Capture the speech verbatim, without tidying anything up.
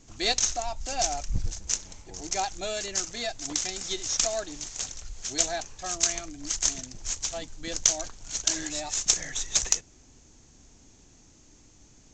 Bit's stopped up. If we got mud in our bit and we can't get it started, we'll have to turn around and, and take the bit apart, clear it out. There's his tip.